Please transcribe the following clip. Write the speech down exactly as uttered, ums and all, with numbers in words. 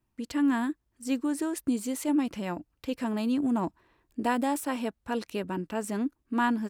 बिथाङा जिगुजौ स्निजिसे मायथाइयाव थैखांनायनि उनाव दादा साहेब फाल्के बान्थाजों मान होजादोंमोन।